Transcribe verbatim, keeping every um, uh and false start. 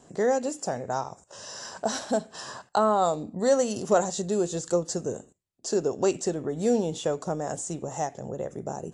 Girl, just turn it off. um, really, what I should do is just go to the to the wait till the reunion show come out and see what happened with everybody.